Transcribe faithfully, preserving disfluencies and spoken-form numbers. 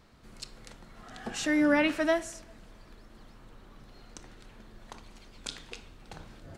You sure you're ready for this?